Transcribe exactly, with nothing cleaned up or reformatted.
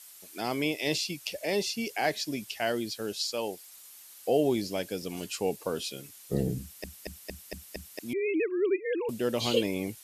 I mean, and she and she actually carries herself always like as a mature person. Mm. You dirt on her name.